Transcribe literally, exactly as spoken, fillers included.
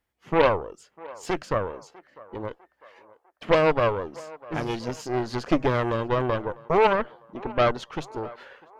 four hours, six hours, you know, twelve hours, and it just, it just keep getting longer and longer. Or you can buy this crystal